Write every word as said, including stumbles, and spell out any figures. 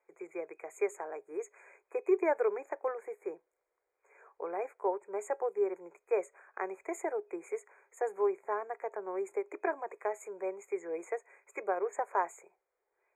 τις διαδικασίες αλλαγής και τι διαδρομή θα ακολουθηθεί. Ο Life Coach μέσα από διερευνητικές ανοιχτές ερωτήσεις σας βοηθά να κατανοήσετε τι πραγματικά συμβαίνει στη ζωή σας στην παρούσα φάση.